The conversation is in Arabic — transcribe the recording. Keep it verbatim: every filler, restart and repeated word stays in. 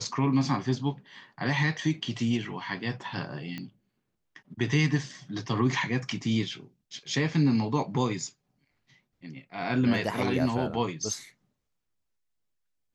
سكرول مثلا على الفيسبوك، الاقي حاجات فيك كتير وحاجات ه- يعني بتهدف لترويج حاجات كتير. ش- شايف ان الموضوع بايظ، يعني اقل ما ده يتقال عليه حقيقة ان هو فعلا. بايظ. بص